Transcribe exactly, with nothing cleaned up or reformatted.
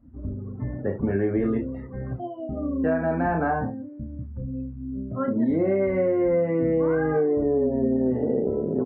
Let me reveal it. Ta-na-na-na. Yay!